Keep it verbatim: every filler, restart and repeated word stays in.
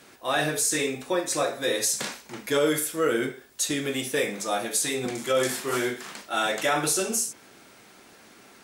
I have seen points like this go through too many things. I have seen them go through uh, gambesons.